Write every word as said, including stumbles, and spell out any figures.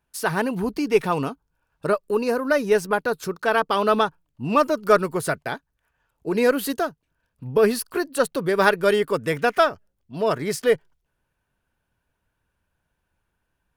सहानुभूति देखाउन र उनीहरूलाई यसबाट छुटकारा पाउनमा मद्दत गर्नुको सट्टा उनीहरूसित बहिष्कृत जस्तो व्यवहार गरिएको देख्दा त म रिसले